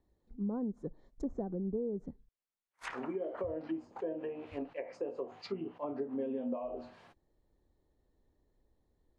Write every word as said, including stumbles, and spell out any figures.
months to seven days. We are currently spending in excess of three hundred million dollars